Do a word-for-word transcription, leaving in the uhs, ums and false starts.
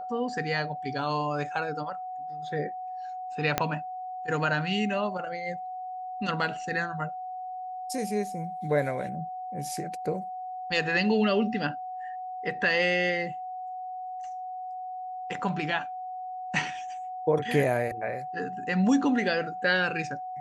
todo, sería complicado dejar de tomar. Entonces sería fome. Pero para mí no, para mí normal, sería normal. Sí, sí, sí. Bueno, bueno, es cierto. Mira, te tengo una última. Esta es, es complicada. Porque, a ver, a ver. Es es muy complicada, pero te da risa.